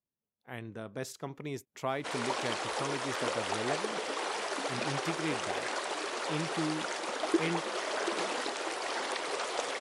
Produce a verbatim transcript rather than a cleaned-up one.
And the best companies try to look at technologies that are relevant and integrate that into end